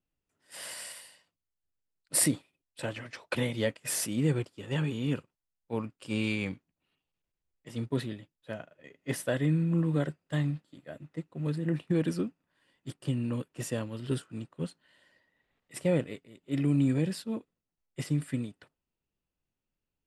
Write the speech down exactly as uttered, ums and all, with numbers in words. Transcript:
Sí, o sea, yo, yo creería que sí, debería de haber, porque es imposible. O sea, eh, estar en un lugar tan gigante como es el universo y que no, que seamos los únicos. Es que, a ver, e- e- el universo es infinito,